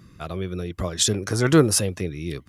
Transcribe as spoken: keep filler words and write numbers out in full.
I don't even know you probably shouldn't because they're doing the same thing to you.